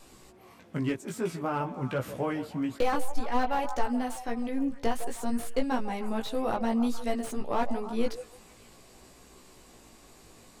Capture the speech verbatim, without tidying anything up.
Und jetzt ist es warm und da freue ich mich. Erst die Arbeit, dann das Vergnügen, das ist sonst immer mein Motto, aber nicht, wenn es um Ordnung geht.